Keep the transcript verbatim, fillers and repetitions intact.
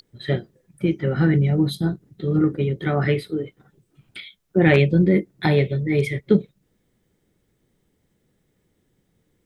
O sea, te, te vas a venir a gozar todo lo que yo trabajé y sudé. Pero ahí es donde, ahí es donde dices tú,